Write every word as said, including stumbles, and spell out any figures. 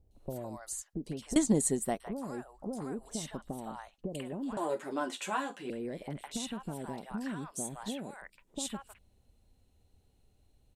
forms. Businesses that grow, grow with Shopify. Get a one dollar per month trial period at shopify dot com slash work.